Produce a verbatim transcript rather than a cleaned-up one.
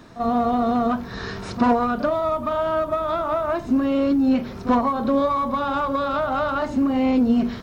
Сподобалась мені, сподобалась мені.